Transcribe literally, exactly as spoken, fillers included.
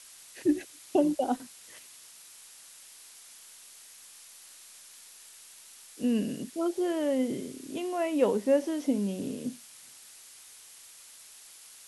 真的。嗯，就是因为有些事情你